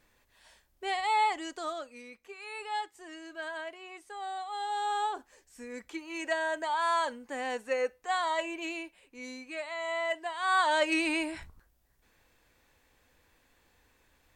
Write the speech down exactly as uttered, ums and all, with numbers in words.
メールと息が詰まりそう、好きだなんて絶対に言えない。